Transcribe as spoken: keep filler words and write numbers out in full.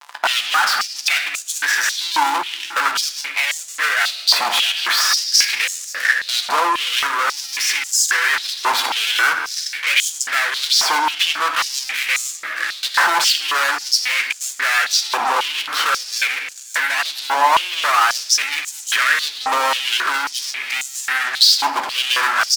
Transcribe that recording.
Last week we talked about Genesis two, and we're jumping all the way up to chapter six today. Though we wrote this in the story of those words, questions about where so many people are coming from, a curse man was marked by God so the Lord would kill him, a lot of long lives, and even giant men who used to be stupid women